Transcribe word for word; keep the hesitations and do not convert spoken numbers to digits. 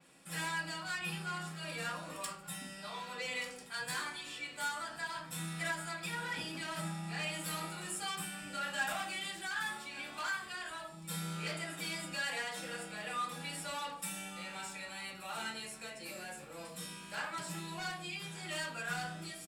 Заговорила, что я урод, но уверен, она не считала так. Трасса в небо идет, горизонт высок, вдоль дороги лежат черепа коров. Ветер здесь горячий, раскален песок, и машина едва не скатилась в ров. Тормошу водителя, брат, не